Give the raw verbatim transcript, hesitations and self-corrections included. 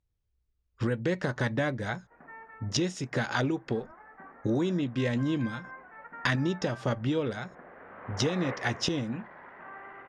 Rebecca Kadaga, Jessica Alupo, Winnie Byanyima, Anita Fabiola, Janet Acheng,